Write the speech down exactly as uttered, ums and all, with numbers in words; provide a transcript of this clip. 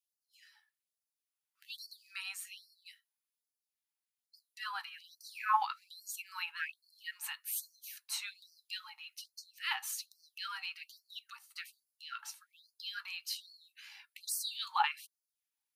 Amazing ability, like how amazingly that lends itself to the ability to do this, the ability to connect with different beings, for the ability to pursue life